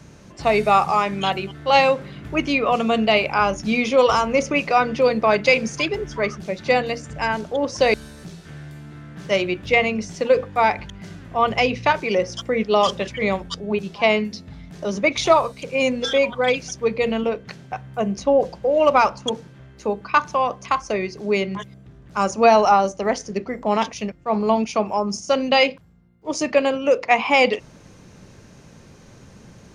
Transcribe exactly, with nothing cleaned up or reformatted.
October. I'm Maddie Flail with you on a Monday as usual, and this week I'm joined by James Stevens, Racing Post journalist, and also David Jennings to look back on a fabulous Prix de l'Arc de Triomphe weekend. There was a big shock in the big race. We're going to look and talk all about Tor- Torquato Tasso's win, as well as the rest of the Group one action from Longchamp on Sunday. Also going to look ahead